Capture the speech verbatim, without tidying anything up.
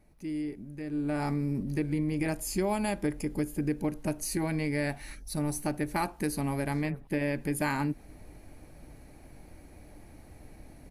del- dell'immigrazione, perché queste deportazioni che sono state fatte sono veramente pesanti.